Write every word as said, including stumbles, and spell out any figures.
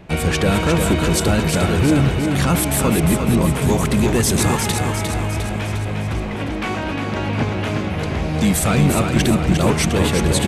Verstärker für kristallklare Höhen, kraftvolle Mitten und fruchtige Bässe sorgt. Die fein abgestimmten Lautsprecher des